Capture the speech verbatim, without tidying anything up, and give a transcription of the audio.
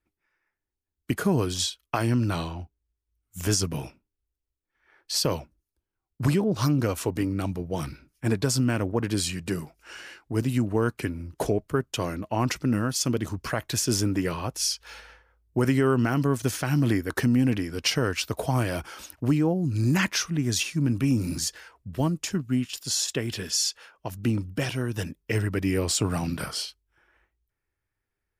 Because I am now visible. So, we all hunger for being number one, and it doesn't matter what it is you do. Whether you work in corporate or an entrepreneur, somebody who practices in the arts, whether you're a member of the family, the community, the church, the choir, we all naturally as human beings want to reach the status of being better than everybody else around us.